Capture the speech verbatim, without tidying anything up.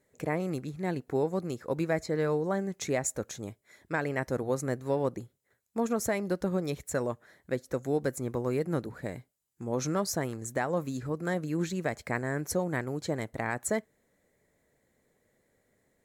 Krajiny vyhnali pôvodných obyvateľov len čiastočne. Mali na to rôzne dôvody. Možno sa im do toho nechcelo, veď to vôbec nebolo jednoduché. Možno sa im zdalo výhodné využívať Kanáncov na nútené práce,